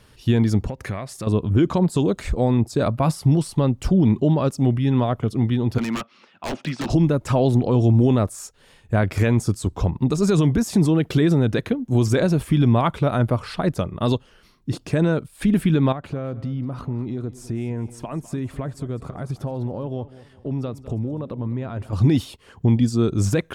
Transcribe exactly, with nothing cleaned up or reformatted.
hier in diesem Podcast. Also willkommen zurück und ja, was muss man tun, um als Immobilienmakler, als Immobilienunternehmer auf diese hunderttausend Euro Monats ja, Grenze zu kommen? Und das ist ja so ein bisschen so eine gläserne Decke, wo sehr, sehr viele Makler einfach scheitern. Also ich kenne viele, viele Makler, die machen ihre zehn, zwanzig, vielleicht sogar dreißigtausend Euro Umsatz pro Monat, aber mehr einfach nicht. Und diese sechs